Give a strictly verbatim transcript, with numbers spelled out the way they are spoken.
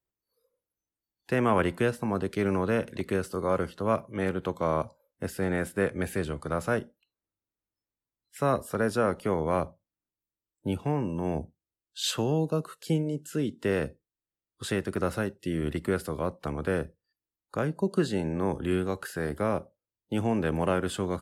テーマはリクエストもできるので、リクエストがある人はメールとか エスエヌエス でメッセージをください。さあ、それじゃあ今日は日本の奨学金について教えてくださいっていうリクエストがあったので、外国人の留学生が日本でもらえる奨学